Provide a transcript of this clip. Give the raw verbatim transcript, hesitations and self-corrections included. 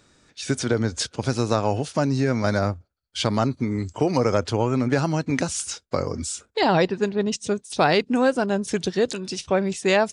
Ich sitze wieder mit Professor Sarah Hofmann hier, meiner charmanten Co-Moderatorin, und wir haben heute einen Gast bei uns. Ja, heute sind wir nicht zu zweit nur, sondern zu dritt, und ich freue mich sehr,